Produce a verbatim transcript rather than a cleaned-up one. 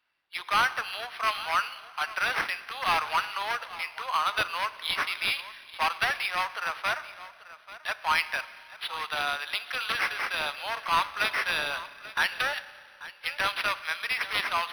You can't move from one address into or one node into another node easily. For that you have to refer a pointer. So the, the linked list is uh, more complex uh, and uh, in terms of memory space also